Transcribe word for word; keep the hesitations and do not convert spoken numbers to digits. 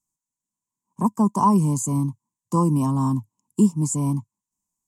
Rakkautta aiheeseen, toimialaan, ihmiseen